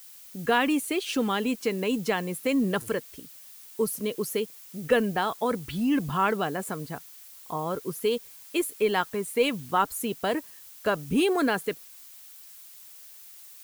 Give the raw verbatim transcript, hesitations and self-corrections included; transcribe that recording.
गाड़ी से शुमाली चेन्नई जाने से नफरत थी। उसने उसे गंदा और भीड़ भाड़ वाला समझा और उसे इस इलाके से वापसी पर कभी मुनासिब